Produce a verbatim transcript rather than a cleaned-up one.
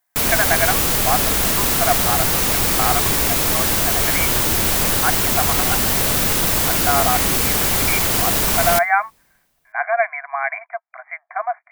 ఇక్కడ నగరం స్వాతంత్రోత్తర భారతదేశం ప్రారంభంలో నగరే अन्यतमः अन्ताराष्ट्रीय वास्तुकलायां नगरनिर्माणे च प्रसिद्धमस्ति।